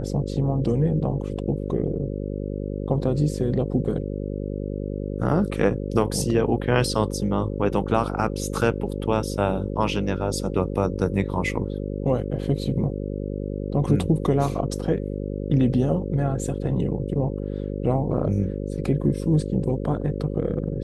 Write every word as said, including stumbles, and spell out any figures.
sentiment donné. Donc, je trouve que, comme tu as dit, c'est de la poubelle. Ah, ok. Donc, s'il n'y a aucun sentiment. Ouais, donc l'art abstrait pour toi, ça, en général, ça doit pas donner grand-chose. Ouais, effectivement. Donc, je Hmm. trouve que l'art abstrait, il est bien, mais à un certain niveau, tu vois. Genre, euh, Mhm. c'est quelque chose qui ne doit pas être, euh,